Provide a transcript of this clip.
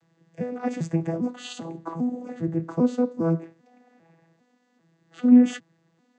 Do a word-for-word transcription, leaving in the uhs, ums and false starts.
And I just think that looks so cool if we get close up like finish.